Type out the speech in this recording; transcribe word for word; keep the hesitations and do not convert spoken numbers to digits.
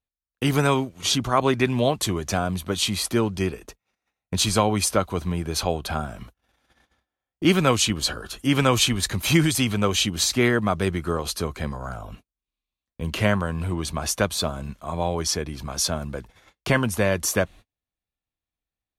Even though she probably didn't want to at times, but she still did it. And she's always stuck with me this whole time. Even though she was hurt, even though she was confused, even though she was scared, my baby girl still came around. And Cameron, who was my stepson, I've always said he's my son, but Cameron's dad stepped